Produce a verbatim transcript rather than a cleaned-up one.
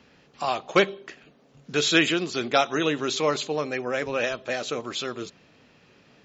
uh, quick decisions and got really resourceful, and they were able to have Passover service